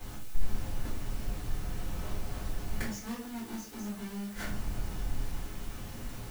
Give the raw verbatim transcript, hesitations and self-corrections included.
Последняя из изгоев.